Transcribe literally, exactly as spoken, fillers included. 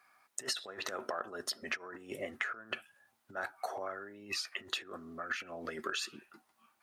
This wiped out Bartlett's majority and turned Macquarie's into a marginal Labour seat.